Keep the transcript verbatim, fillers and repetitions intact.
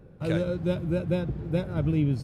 Okay. Uh, that, that, that, that, I believe, is